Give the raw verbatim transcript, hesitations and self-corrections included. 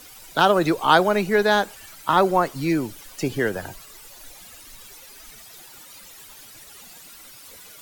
Not only do I want to hear that, I want you to hear that.